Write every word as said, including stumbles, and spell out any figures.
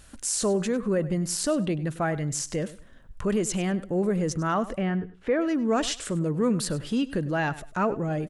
The soldier, who had been so dignified and stiff, put his hand over his mouth and fairly rushed from the room so he could laugh outright.